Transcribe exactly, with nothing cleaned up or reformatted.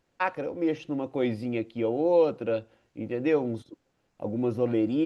chácara, eu mexo numa coisinha aqui ou outra, entendeu? Uns, algumas oleirinhas.